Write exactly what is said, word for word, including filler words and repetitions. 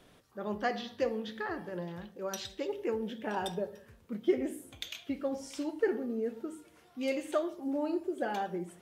Dá vontade de ter um de cada, né? Eu acho que tem que ter um de cada, porque eles ficam super bonitos e eles são muito usáveis.